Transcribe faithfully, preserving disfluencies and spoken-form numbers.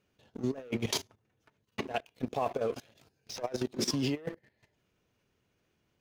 leg that can pop out. So as you can see here,